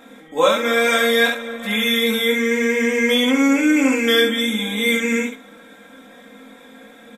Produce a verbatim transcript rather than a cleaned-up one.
وما يأتيهم من نبي